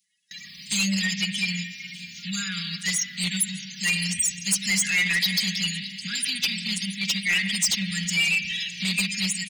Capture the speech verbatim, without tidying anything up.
being there thinking, wow, this beautiful place, this place I imagine taking my future kids and future grandkids to one day, maybe a place that